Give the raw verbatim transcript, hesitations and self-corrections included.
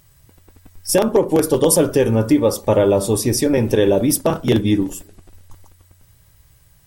Se han propuesto dos alternativas para la asociación entre la avispa y el virus.